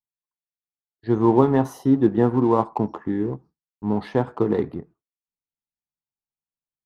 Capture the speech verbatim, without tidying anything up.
Je vous remercie de bien vouloir conclure, mon cher collègue.